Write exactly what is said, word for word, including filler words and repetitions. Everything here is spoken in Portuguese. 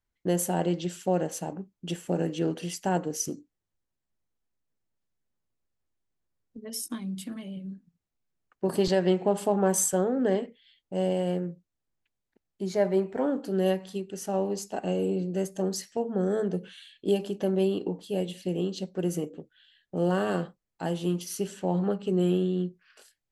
nessa área de fora, sabe? De fora de outro estado, assim. Interessante mesmo. Porque já vem com a formação, né? É, e já vem pronto, né? Aqui o pessoal está, é, ainda estão se formando. E aqui também o que é diferente é, por exemplo, lá a gente se forma que nem